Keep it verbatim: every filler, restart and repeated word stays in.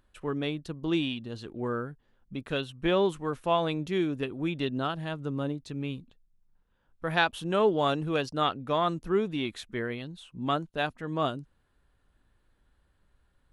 were made to bleed, as it were, because bills were falling due that we did not have the money to meet. Perhaps no one who has not gone through the experience, month after month,